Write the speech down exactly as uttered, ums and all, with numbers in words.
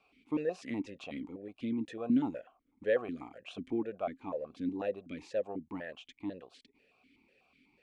From this antechamber we came into another, very large, supported by columns and lighted by several branched candlesticks.